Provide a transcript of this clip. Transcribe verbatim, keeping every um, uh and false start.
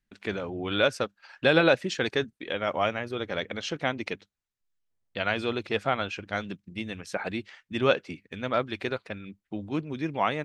كده وللاسف. لا لا لا، في شركات، انا انا عايز اقول لك على حاجة. انا الشركه عندي كده، يعني عايز اقول لك هي فعلا الشركه عندي بتديني المساحه دي دلوقتي، انما قبل كده كان وجود مدير معين